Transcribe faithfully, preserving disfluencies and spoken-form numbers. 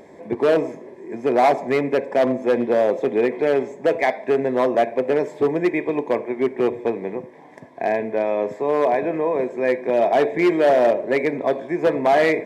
because it's the last name that comes, and uh, so director is the captain and all that, but there are so many people who contribute to a film, you know. And uh, so I don't know, it's like uh, I feel uh, like in, at least on my